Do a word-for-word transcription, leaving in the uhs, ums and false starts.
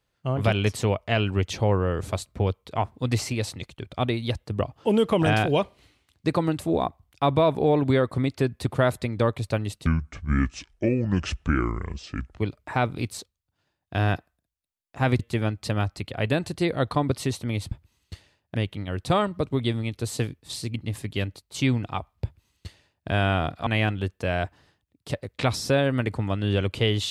Ja, väldigt så Eldritch horror fast på ett... Ja, och det ser snyggt ut. Ja, det är jättebra. Och nu kommer en eh, tvåa. Det kommer en tvåa. Above all, we are committed to crafting Darkest Dungeons to be its own experience. It will have its uh, have its event thematic identity. Our combat system is making a return, but we're giving it a significant tune-up. Uh, han är igen lite k- klasser, men det kommer vara nya locations.